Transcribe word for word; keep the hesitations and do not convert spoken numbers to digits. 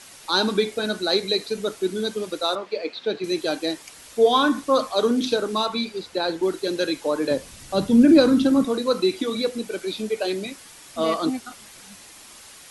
I am a big fan of live lecture, पर फिर भी मैं तुम्हें बता रहा हूँ कि एक्स्ट्रा चीज़ें क्या क्या हैं। क्वांट फॉर अरुण शर्मा भी इस डैशबोर्ड के अंदर रिकॉर्डेड है। uh, तुमने भी अरुण शर्मा थोड़ी बहुत देखी होगी अपनी प्रिपरेशन के टाइम में। uh,